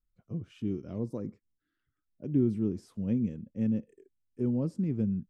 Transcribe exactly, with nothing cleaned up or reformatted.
Oh shoot, I was like, that dude was really swinging, and it it wasn't even